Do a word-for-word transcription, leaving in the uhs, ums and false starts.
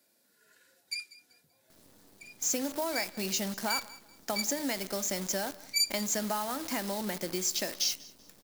Singapore Recreation Club, Thomson Medical Centre and Sembawang Tamil Methodist Church.